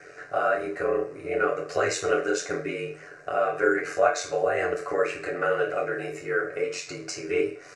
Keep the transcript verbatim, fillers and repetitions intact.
Uh, you go, you know, the placement of this can be uh, very flexible, and of course you can mount it underneath your H D T V.